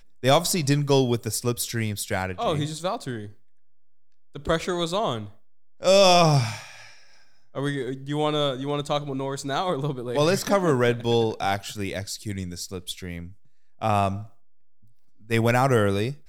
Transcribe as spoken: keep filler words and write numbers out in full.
They obviously didn't go with the slipstream strategy. Oh, he's just Valtteri. The pressure was on. Ugh. Are we? Do you want to you want to talk about Norris now or a little bit later? Well, let's cover Red Bull actually executing the slipstream. Um, they went out early.